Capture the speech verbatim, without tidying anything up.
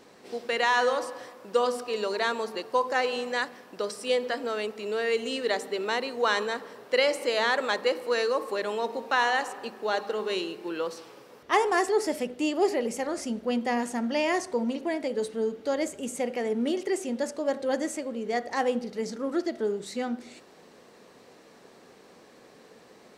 Recuperados dos kilogramos de cocaína, doscientas noventa y nueve libras de marihuana, trece armas de fuego fueron ocupadas y cuatro vehículos. Además, los efectivos realizaron cincuenta asambleas con mil cuarenta y dos productores y cerca de mil trescientas coberturas de seguridad a veintitrés rubros de producción.